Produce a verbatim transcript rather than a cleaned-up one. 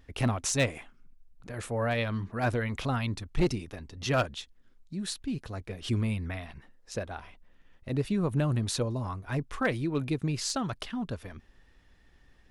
I cannot say. Therefore I am rather inclined to pity than to judge." "You speak like a humane man," said I, "and if you have known him so long, I pray you will give me some account of him."